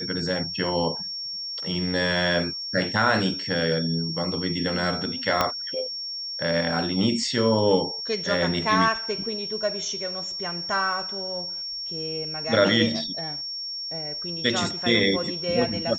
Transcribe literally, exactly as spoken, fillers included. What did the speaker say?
per esempio in eh, Titanic, eh, quando vedi Leonardo Mhm. DiCaprio, eh, all'inizio, Che gioca eh, a nei primi... carte e quindi tu capisci che è uno spiantato, che magari eh, Bravissimo. eh, quindi E già ci, ti fai un e po' ti- l'idea della